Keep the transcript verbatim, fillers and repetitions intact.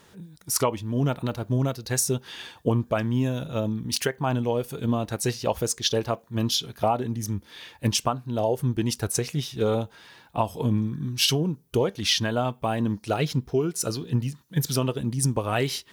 ist, glaube ich, ein Monat, anderthalb Monate teste und bei mir, ähm, ich track meine Läufe immer, tatsächlich auch festgestellt habe, Mensch, gerade in diesem entspannten Laufen bin ich tatsächlich äh, auch ähm, schon deutlich schneller bei einem gleichen Puls, also in die, insbesondere in diesem Bereich,